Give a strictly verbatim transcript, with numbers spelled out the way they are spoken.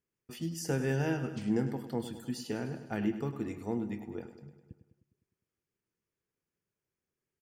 Les fossiles s'avérèrent d'une importance cruciale à l'époque des grandes découvertes.